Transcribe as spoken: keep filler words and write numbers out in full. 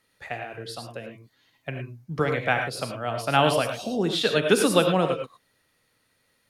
pad or something and bring it back to somewhere else. And I was like, holy shit, like this is like one of the